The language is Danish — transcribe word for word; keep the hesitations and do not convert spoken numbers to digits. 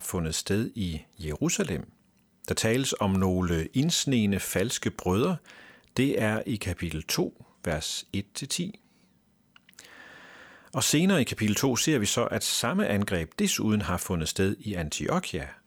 fundet sted i Jerusalem. Der tales om nogle indsnene falske brødre. Det er i kapitel to, vers et til ti. Og senere i kapitel to ser vi så, at samme angreb desuden har fundet sted i Antiochia,